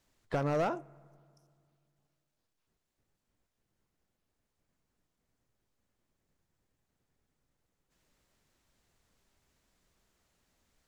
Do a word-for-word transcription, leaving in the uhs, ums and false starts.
Canadá.